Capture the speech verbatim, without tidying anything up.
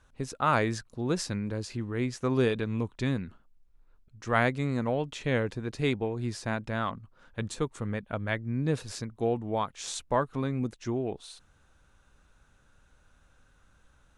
His eyes glistened as he raised the lid and looked in. Dragging an old chair to the table, he sat down, and took from it a magnificent gold watch sparkling with jewels.